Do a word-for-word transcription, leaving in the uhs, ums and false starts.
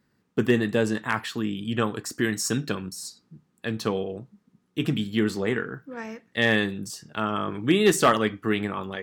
but then it doesn't actually, you don't experience symptoms until it can be years later. Right. And um, we need to start like bringing on like